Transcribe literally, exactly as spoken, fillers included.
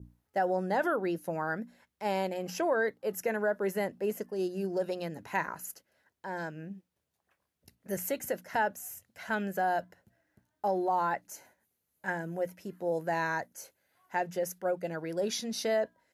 that will never reform. And in short, it's going to represent basically you living in the past. Um, the Six of Cups comes up a lot um, with people that have just broken a relationship.